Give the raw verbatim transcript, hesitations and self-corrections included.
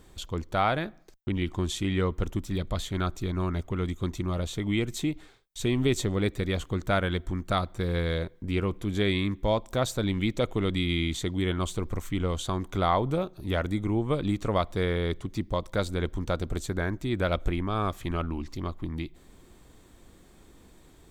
ascoltare, quindi il consiglio per tutti gli appassionati e non è quello di continuare a seguirci. Se invece volete riascoltare le puntate di Road to J in podcast, l'invito è quello di seguire il nostro profilo SoundCloud, Yardi Groove. Lì trovate tutti i podcast delle puntate precedenti, dalla prima fino all'ultima, quindi